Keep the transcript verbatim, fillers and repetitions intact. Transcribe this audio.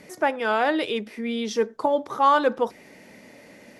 espagnol et puis je comprends le pourquoi